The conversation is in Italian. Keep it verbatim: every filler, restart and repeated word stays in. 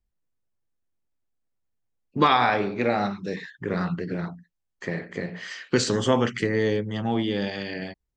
Vai, grande, grande, grande. Ok, ok. Questo lo so perché mia moglie